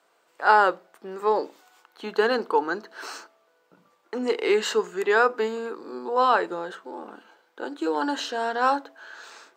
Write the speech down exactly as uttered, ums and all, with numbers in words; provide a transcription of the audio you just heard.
Uh, well, you didn't comment in the Airsoft video. Be why, guys? Why? Don't you want a shout out?